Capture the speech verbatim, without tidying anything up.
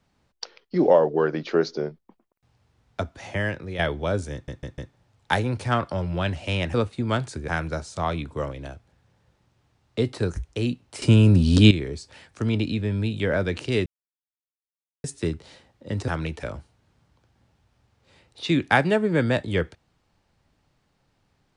You are worthy, Tristan. Apparently I wasn't. I can count on one hand a few months ago times I saw you growing up. It took eighteen years for me to even meet your other kids. Until how many toe? Shoot, I've never even met your